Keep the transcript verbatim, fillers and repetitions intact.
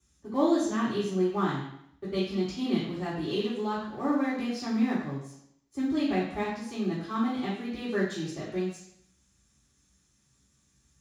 The goal is not easily won, but they can attain it without the aid of luck or rare gifts or miracles, simply by practicing the common everyday virtues that brings